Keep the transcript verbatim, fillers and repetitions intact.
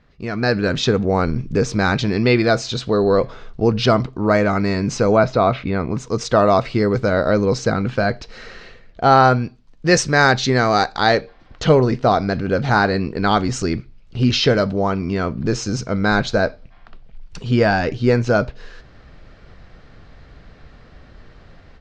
you know, Medvedev should have won this match, and, and maybe that's just where we'll we'll jump right on in. So Westhoff, you know, let's let's start off here with our, our little sound effect. Um, this match, you know, I, I totally thought Medvedev had, and, and obviously he should have won. You know, this is a match that he uh, he ends up